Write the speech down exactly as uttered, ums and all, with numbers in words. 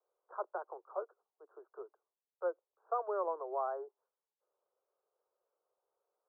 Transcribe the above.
cut back on coke, which was good. But somewhere along the way,